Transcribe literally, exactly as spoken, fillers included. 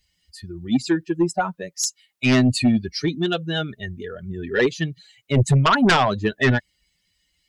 to the research of these topics and to the treatment of them and their amelioration. And to my knowledge, and I